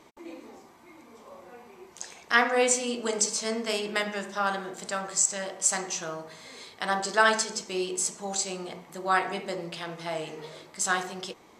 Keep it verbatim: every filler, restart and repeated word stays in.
I'm Rosie Winterton, the Member of Parliament for Doncaster Central, and I'm delighted to be supporting the White Ribbon campaign because I think it